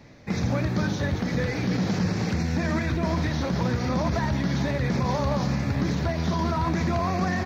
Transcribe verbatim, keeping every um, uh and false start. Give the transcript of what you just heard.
twenty-first century days, there is no discipline, no values anymore. Respect so long ago.